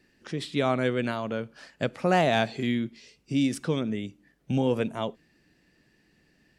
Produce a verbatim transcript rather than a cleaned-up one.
Cristiano Ronaldo, a player who he is currently more than out.